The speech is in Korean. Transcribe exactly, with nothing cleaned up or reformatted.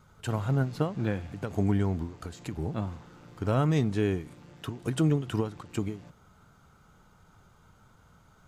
처럼 하면서 네. 일단 공군용을 무력화시키고 어. 그 다음에 이제 일정 정도 들어와서 그쪽에